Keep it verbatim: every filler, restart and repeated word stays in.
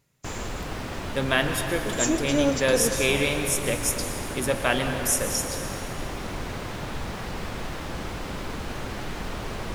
The manuscript containing the Skeireins text is a palimpsest.